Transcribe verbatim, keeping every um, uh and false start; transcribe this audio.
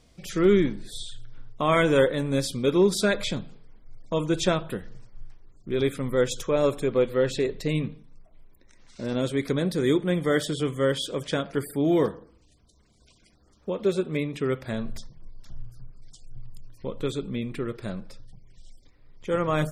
truths are there in this middle section of the chapter? Really from verse twelve to about verse eighteen. And then as we come into the opening verses of verse of chapter four, what does it mean to repent? What does it mean to repent? Jeremiah